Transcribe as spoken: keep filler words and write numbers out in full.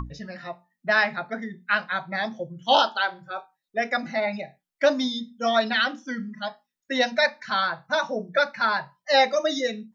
ใช่ไหมครับได้ครับก็คืออ่างอาบน้ำผมท่อตันครับและกำแพงเนี่ยก็มีรอยน้ำซึมครับเตียงก็ขาดผ้าห่มก็ขาดแอร์ก็ไม่เย็น